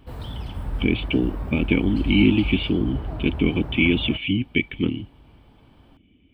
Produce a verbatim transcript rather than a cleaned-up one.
Preston war der uneheliche Sohn der Dorothea Sophie Beckmann.